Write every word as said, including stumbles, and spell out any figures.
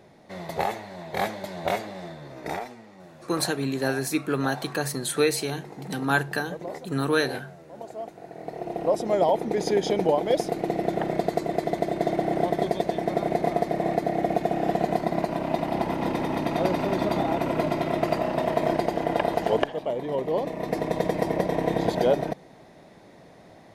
Responsabilidades diplomáticas en Suecia, Dinamarca y Noruega. Lass mal laufen, bis sie schön warm ist. War die dabei, die halt da? Das ist geil.